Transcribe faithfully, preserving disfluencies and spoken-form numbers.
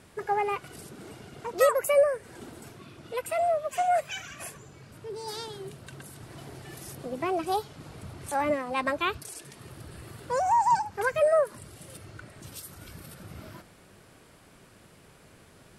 Makawala. Hindi, buksan mo. Laksan mo, buksan mo. Hindi yan. Diba, laki? So ano, labang ka? Hawakan mo.